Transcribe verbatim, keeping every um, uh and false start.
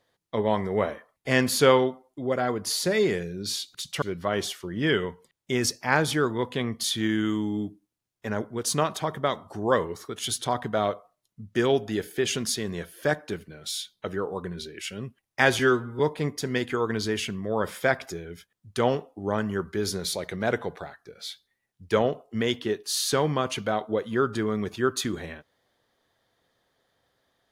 along the way. And so what I would say is, to turn to advice for you, is as you're looking to, and I, let's not talk about growth, let's just talk about build the efficiency and the effectiveness of your organization. As you're looking to make your organization more effective, don't run your business like a medical practice. Don't make it so much about what you're doing with your two hands